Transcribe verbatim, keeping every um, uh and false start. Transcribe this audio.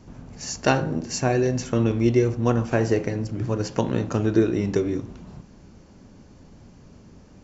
stunned silence from the media for more than five seconds before the spokesman concluded the interview